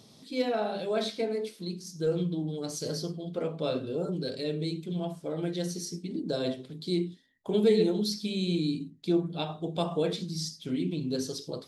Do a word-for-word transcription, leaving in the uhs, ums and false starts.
Que a, eu acho que a Netflix dando um acesso com propaganda é meio que uma forma de acessibilidade, porque convenhamos que, que o, a- o pacote de streaming dessas plataformas